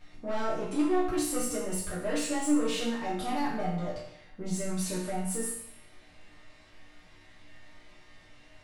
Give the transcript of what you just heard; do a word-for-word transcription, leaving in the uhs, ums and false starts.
Well, if you will persist in this perverse resolution, I cannot mend it, resumed Sir Francis.